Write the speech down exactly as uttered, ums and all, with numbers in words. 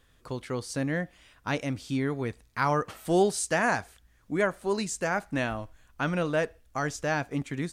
Cultural Center. I am here with our full staff. We are fully staffed now. I'm going to let our staff introduce